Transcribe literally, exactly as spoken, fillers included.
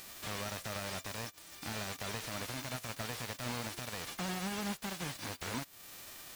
saludar a esta hora de la tarde a la alcaldesa María Franca Carazo. Alcaldesa, ¿qué tal? Muy buenas tardes. Hola, muy buenas tardes. El problema